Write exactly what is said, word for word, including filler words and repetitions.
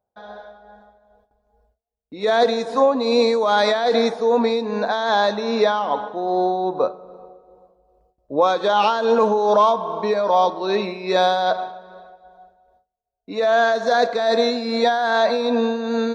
يرثني ويرث من آل يعقوب واجعله رب رضيا يا زكريا إن